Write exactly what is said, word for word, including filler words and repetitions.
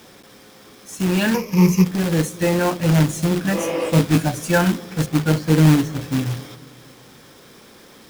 Si bien los principios de Steno eran simples, su aplicación resultó ser un desafío.